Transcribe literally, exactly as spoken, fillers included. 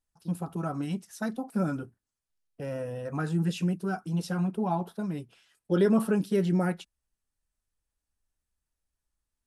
em faturamento e sai tocando. É, mas o investimento inicial é muito alto também. Olhei uma franquia de marketing